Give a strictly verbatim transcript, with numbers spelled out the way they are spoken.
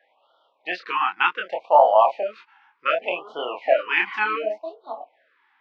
Just gone. Nothing to fall off of. Nothing to fall into.